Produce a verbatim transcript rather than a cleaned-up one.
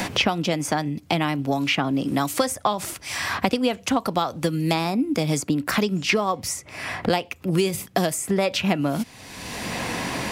Cheong Jen Sun, and I'm Wong Shao Ning. Now, first off, I think we have to talk about the man that has been cutting jobs like with a sledgehammer.